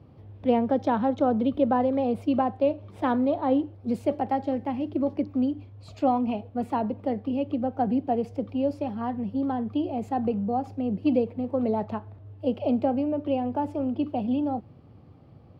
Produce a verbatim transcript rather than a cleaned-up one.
प्रियंका चाहर चौधरी के बारे में ऐसी बातें सामने आई जिससे पता चलता है कि वो कितनी स्ट्रॉन्ग है। वह साबित करती है कि वह कभी परिस्थितियों से हार नहीं मानती। ऐसा बिग बॉस में भी देखने को मिला था। एक इंटरव्यू में प्रियंका से उनकी पहली नौकरी